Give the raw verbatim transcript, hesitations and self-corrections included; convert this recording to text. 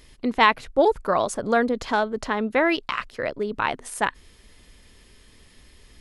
In fact, both girls had learned to tell the time very accurately by the sun.